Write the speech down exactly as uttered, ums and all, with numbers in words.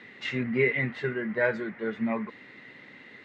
To get into the desert, there's no